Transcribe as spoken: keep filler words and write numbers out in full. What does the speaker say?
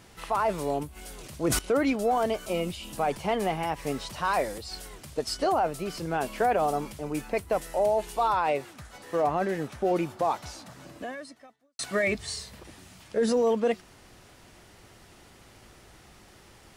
five of them, with thirty-one inch by ten and a half inch tires that still have a decent amount of tread on them, and we picked up all five for one hundred forty bucks. There's a couple of scrapes. There's a little bit of